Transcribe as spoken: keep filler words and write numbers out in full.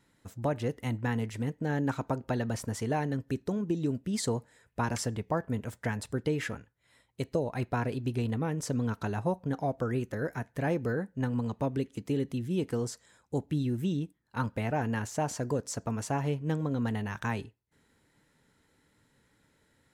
of Budget and Management na nakapagpalabas na sila ng pitong bilyong piso para sa Department of Transportation. Ito ay para ibigay naman sa mga kalahok na operator at driver ng mga Public Utility Vehicles o P U V ang pera na sasagot sa pamasahe ng mga mananakay.